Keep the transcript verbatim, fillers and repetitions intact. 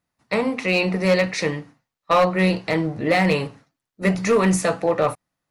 Entry into the election, Haugry and Blaney withdrew in support of it.